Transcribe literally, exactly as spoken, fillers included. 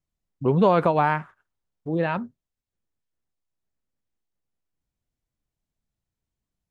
Đúng rồi cậu à, vui lắm.